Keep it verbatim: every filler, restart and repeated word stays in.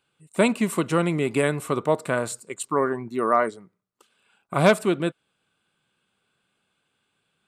Thank you for joining me again for the podcast Exploring the Horizon. I have to admit,